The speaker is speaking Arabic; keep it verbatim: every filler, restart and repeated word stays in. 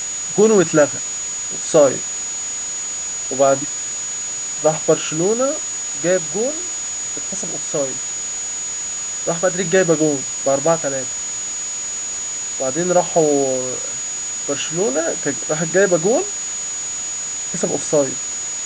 جون واتلغى اوفسايد، وبعد راح برشلونة جايب جون اتحسب اوفسايد، راح مدريد جايبه جون بأربعة تلاتة، وبعدين راحوا برشلونة كان- راحت جايبه جون حسب اوفسايد.